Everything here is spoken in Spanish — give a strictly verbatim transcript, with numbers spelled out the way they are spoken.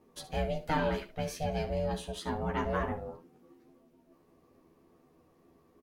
evitan la especie debido a su sabor amargo.